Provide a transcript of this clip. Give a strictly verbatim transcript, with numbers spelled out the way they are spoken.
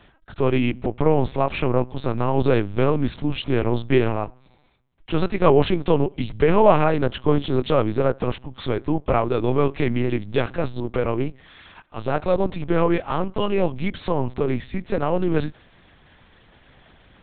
ktorý po prvom slabšom roku sa naozaj veľmi slušne rozbiehla. Čo sa týka Washingtonu, ich behová hra ináč konečne začala vyzerať trošku k svetu, pravda do veľkej miery vďaka súperovi. A základom tých behov je Antonio Gibson, ktorý síce na univerzite